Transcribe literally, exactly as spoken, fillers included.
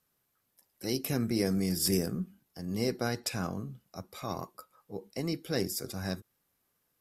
They can be a museum, a nearby town, a park, or any place that I have